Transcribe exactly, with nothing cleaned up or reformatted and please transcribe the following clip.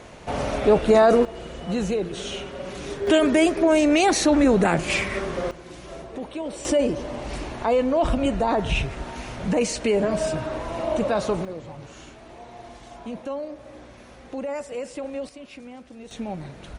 eu quero dizer-lhes, também com imensa humildade, porque eu sei a enormidade da esperança que está sobre meus ombros. Então, por esse, esse é o meu sentimento nesse momento.